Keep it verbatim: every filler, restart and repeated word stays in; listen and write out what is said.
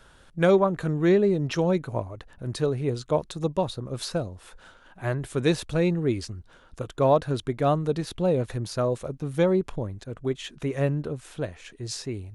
No one can really enjoy God until he has got to the bottom of self, and for this plain reason, that God has begun the display of himself at the very point at which the end of flesh is seen.